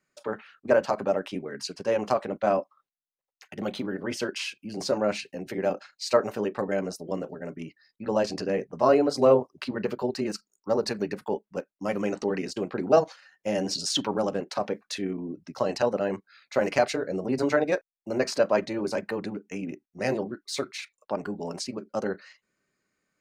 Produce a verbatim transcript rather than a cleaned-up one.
we got to talk about our keywords. So today I'm talking about, I did my keyword research using SEMrush and figured out Start an Affiliate Program is the one that we're going to be utilizing today. The volume is low, keyword difficulty is relatively difficult, but my domain authority is doing pretty well. And this is a super relevant topic to the clientele that I'm trying to capture and the leads I'm trying to get. And the next step I do is I go do a manual search on Google and see what other